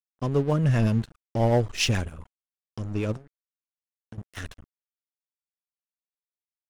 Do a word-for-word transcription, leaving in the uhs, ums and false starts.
On the one hand, all shadow, on the other, an atom.